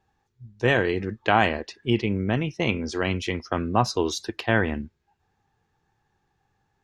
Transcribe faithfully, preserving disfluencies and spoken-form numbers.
Varied diet, eating many things ranging from mussels to carrion.